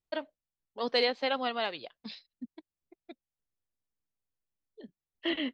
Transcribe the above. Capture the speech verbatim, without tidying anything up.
Pero me gustaría ser la Mujer Maravilla.